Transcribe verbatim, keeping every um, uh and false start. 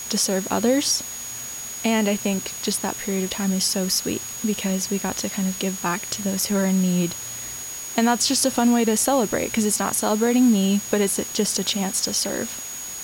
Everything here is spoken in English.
to serve others. And I think just that period of time is so sweet because we got to kind of give back to those who are in need. And that's just a fun way to celebrate because it's not celebrating me, but it's just a chance to serve.